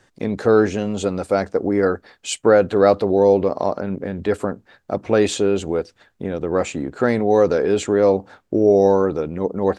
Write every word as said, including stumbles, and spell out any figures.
incursions and the fact that we are spread throughout the world uh, in, in different uh, places with, you know, the Russia-Ukraine war, the Israel war, the Nor- North